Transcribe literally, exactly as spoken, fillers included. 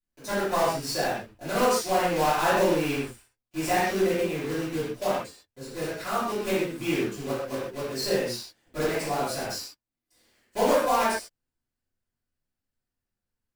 Tucker Carlson said, and then I'll explain why I believe he's actually making a really good point. There's, there's a complicated view to what, what, what this is, but it makes a lot of sense. Former Fox